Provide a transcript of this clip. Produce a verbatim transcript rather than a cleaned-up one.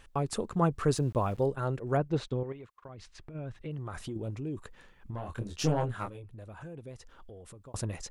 I took my prison Bible and read the story of Christ's birth in Matthew and Luke, Mark and John having never heard of it or forgotten it.